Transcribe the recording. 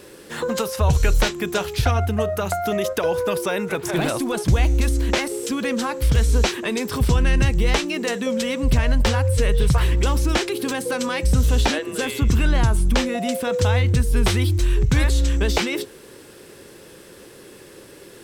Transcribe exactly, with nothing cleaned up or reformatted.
Und das war auch ganz nett gedacht. Schade nur, dass du nicht auch noch seinen Raps gehörst. Weißt du, was wack ist? Es zu dem Hackfresse. Ein Intro von einer Gang, in der du im Leben keinen Platz hättest. Glaubst du wirklich, du wärst an Mikes und verschnitten? Selbst für Brille hast du hier die verpeilteste Sicht. Bitch, wer schläft?